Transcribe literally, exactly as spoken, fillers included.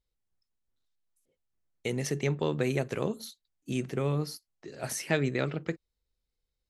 En ese tiempo veía Dross y Dross hacía video al respecto.